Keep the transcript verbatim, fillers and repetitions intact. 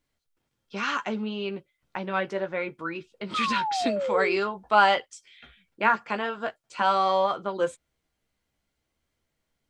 yeah, I mean, I know I did a very brief introduction for you, but yeah, kind of tell the listeners